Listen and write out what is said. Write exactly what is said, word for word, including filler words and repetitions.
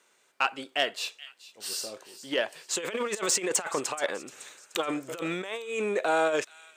at the edge of the circles. Yeah. So if anybody's ever seen Attack on Titan, um, the main uh,